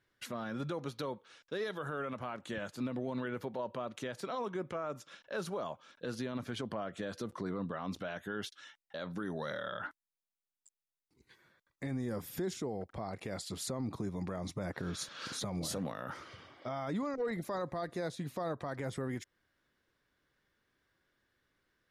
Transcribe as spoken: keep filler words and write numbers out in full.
Fine. The dopest dope they ever heard on a podcast, the number one rated football podcast, and all the good pods, as well as the unofficial podcast of Cleveland Browns backers everywhere. And the official podcast of some Cleveland Browns backers somewhere. Somewhere. Uh, you want to know where you can find our podcast? You can find our podcast wherever you get